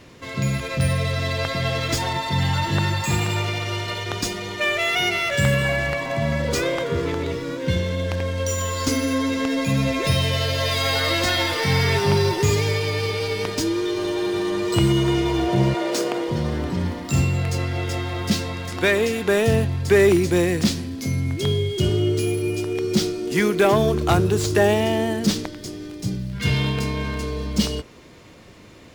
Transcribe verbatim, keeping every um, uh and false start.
Baby, baby, you don't understand.